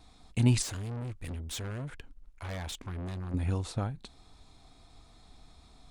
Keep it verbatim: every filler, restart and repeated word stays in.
"Any sign we've been observed?" I asked my men on the hillside.